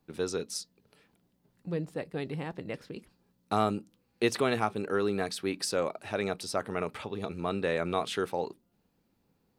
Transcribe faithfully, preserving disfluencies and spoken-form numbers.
visits. When's that going to happen? Next week? Um, it's going to happen early next week, so heading up to Sacramento probably on Monday. I'm not sure if I'll